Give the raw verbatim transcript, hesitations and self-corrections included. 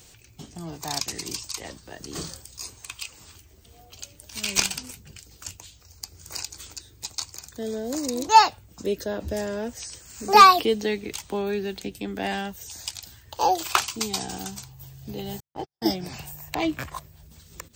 Oh, the battery's dead, buddy. Hello. They got baths. The kids are, boys are taking baths. Yeah. Did it time. Bye.